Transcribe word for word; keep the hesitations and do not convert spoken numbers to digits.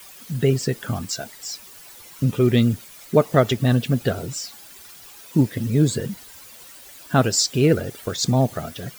basic concepts, including what project management does, who can use it, how to scale it for small projects,